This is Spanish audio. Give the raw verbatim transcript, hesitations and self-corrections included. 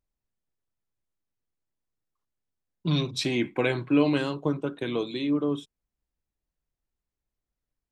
Mm, sí, por ejemplo, me he dado cuenta que los libros